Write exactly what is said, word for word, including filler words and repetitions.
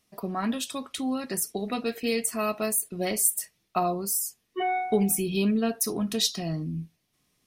Kommandostruktur des Oberbefehlshabers West aus, um sie Himmler zu unterstellen.